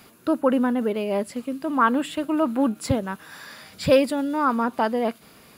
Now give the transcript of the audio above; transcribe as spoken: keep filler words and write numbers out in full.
তো পরিমাণে বেড়ে গেছে, কিন্তু মানুষ সেগুলো বুঝছে না। সেই জন্য আমার তাদের এক